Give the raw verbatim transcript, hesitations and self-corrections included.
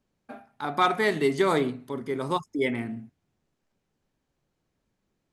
aparte del de Joy, porque los dos tienen.